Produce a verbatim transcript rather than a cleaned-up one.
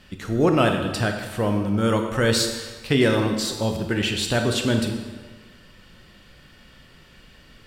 The coordinated attack from the Murdoch press, key elements of the British establishment,